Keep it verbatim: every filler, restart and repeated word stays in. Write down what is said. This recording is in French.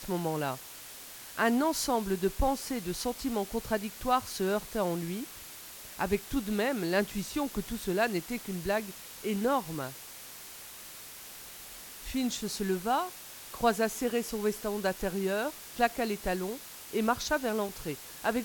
ce moment-là. Un ensemble de pensées, de sentiments contradictoires se heurtait en lui, avec tout de même l'intuition que tout cela n'était qu'une blague énorme. Finch se leva, croisa serré son veston d'intérieur, claqua les talons et marcha vers l'entrée, avec